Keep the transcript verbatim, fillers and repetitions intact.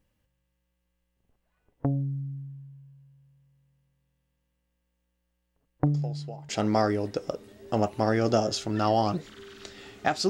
Close watch on Mario, on what Mario does from now on. Absolutely.